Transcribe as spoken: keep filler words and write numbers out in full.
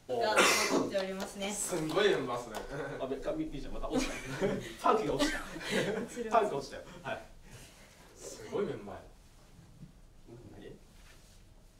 が残っておりますね。すんごい読みますね。あ、みーちゃんまた落ちた。パンクが落ちた。パンク落ちたよ。はい。すごいメンバー。何？